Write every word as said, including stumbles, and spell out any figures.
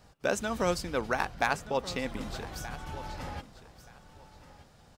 Best known for hosting the Rat Basketball Championships.